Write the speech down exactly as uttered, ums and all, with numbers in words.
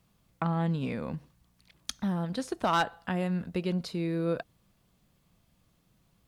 on you. Um, just a thought. I am big into